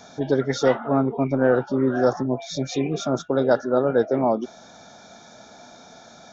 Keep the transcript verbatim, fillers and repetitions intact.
Computer che si occupano di contenere archivi di dati molto sensibili sono scollegati dalla rete Modules.